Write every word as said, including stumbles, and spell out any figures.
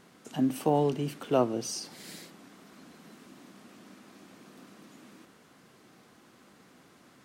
and fall leaf clovers.